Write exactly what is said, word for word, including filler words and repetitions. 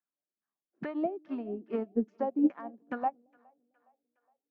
The Lake League is the study and collect